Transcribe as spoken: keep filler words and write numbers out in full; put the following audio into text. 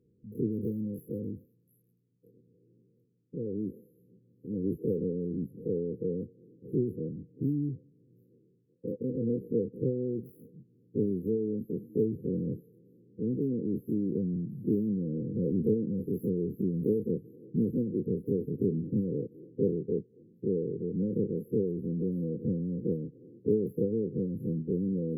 bigger than this thing. So he, you know, we said, uh, uh, uh, he, and it's the courage, the resilience, the faithfulness, anything that we see in doing that, that we don't necessarily see in Joseph, and it's not because Joseph didn't have it, but it's the, the method of courage in doing that thing, there are several things in doing that